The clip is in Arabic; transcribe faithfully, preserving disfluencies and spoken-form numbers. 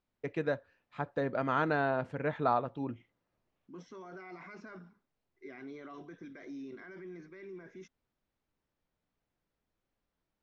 كده، حتى يبقى معانا في الرحلة على طول. بص، هو ده على حسب يعني رغبة الباقيين. انا بالنسبة لي ما فيش